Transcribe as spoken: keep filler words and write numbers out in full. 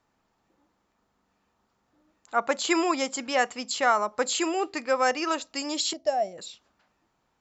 а почему я тебе отвечала почему ты говорила что ты не считаешь